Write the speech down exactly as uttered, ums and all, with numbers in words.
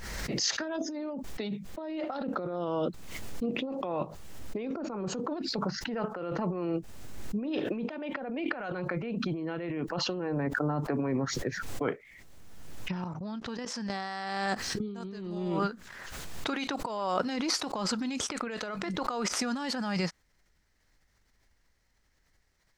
力強っていっぱいあるから、本当なんかゆかさんも植物とか好きだったら多分 見, 見た目から目からなんか元気になれる場所なんじゃないかなって思いますね。すごい。いや本当ですね。だってもう鳥とかね、リスとか遊びに来てくれたらペット飼う必要ないじゃないですか。